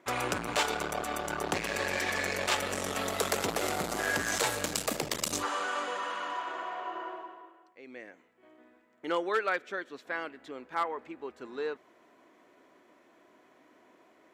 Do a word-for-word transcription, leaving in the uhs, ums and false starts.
Amen. You know, Word Life Church was founded to empower people to live